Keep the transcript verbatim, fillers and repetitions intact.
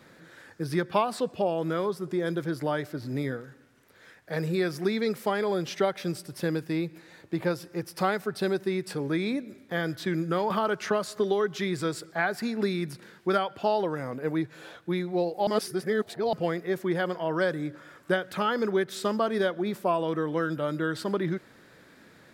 is the Apostle Paul knows that the end of his life is near. And he is leaving final instructions to Timothy because it's time for Timothy to lead and to know how to trust the Lord Jesus as he leads without Paul around. And we we will almost, this near skill point, if we haven't already, that time in which somebody that we followed or learned under, somebody who